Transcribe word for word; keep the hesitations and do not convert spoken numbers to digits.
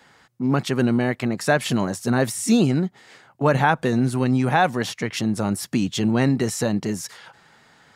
much of an American exceptionalist. And I've seen what happens when you have restrictions on speech and when dissent is